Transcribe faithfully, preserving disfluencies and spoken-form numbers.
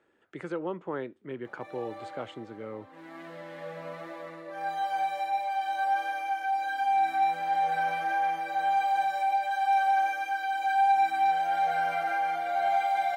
Because at one point, maybe a couple discussions ago,